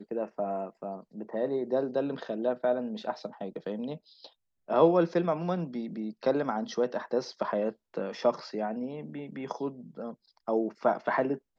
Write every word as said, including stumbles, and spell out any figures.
كده. ف فبيتهيألي ده ده اللي مخلّاه فعلًا مش أحسن حاجة، فاهمني؟ هو الفيلم عمومًا بي بيتكلم عن شوية أحداث في حياة شخص يعني بي بيخوض أو ف في حالة